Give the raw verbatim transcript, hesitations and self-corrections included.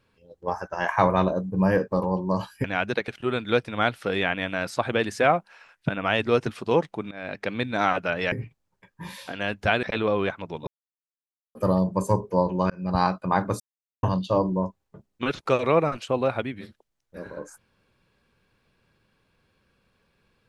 الواحد هيحاول على قد ما يقدر والله. يعني عادتك يا فلولا دلوقتي انا معايا الف... يعني انا صاحي بقالي ساعه، فانا معايا دلوقتي الفطار، كنا كملنا قعده يعني. انا انت عارف حلو قوي يا احمد والله. انا انبسطت والله ان انا قعدت معاك، بس ان شاء الله. متكرره ان شاء الله يا حبيبي. خلاص.